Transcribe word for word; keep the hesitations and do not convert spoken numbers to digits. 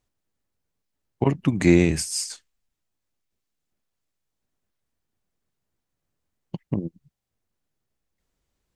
Portugués.